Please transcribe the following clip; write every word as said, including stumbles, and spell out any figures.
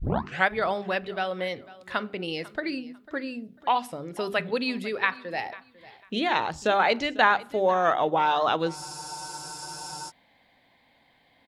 have your own web development company is pretty, pretty awesome. So it's like, what do you do after that? Yeah. So I did that for a while. I was